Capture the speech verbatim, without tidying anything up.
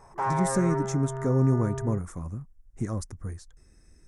"Did you say that you must go on your way tomorrow, Father?" he asked the priest.